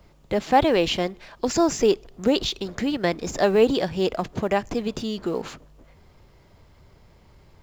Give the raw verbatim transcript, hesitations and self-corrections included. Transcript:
The federation also said wage increment is already ahead of productivity growth.